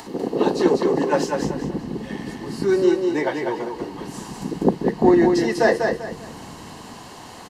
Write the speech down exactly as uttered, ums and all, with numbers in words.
鉢を取り出した無数に根が広がっています。こういう小さい